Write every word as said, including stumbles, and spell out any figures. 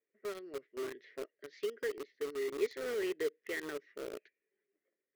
Several movements for a single instrument, usually the pianoforte.